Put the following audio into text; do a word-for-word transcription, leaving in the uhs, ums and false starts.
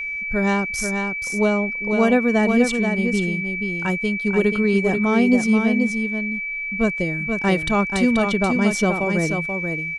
Perhaps, perhaps. Well, well whatever that whatever history, that may, history be, may be, I think you would I agree you that, would mine, agree is that mine is even. But there, but there. I've talked too I've much talked about too myself much about already. Myself already.